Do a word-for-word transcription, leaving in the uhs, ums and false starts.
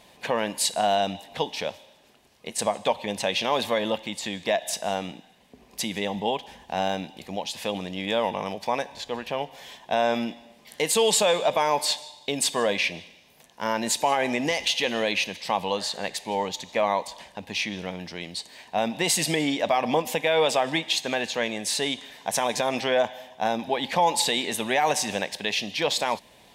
current um, culture. It's about documentation. I was very lucky to get um, T V on board. Um, you can watch the film in the new year on Animal Planet, Discovery Channel. Um, it's also about inspiration and inspiring the next generation of travelers and explorers to go out and pursue their own dreams. Um, this is me about a month ago as I reached the Mediterranean Sea at Alexandria. Um, what you can't see is the realities of an expedition just out